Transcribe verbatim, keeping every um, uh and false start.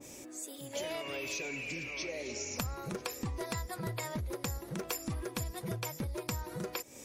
Generation D Js.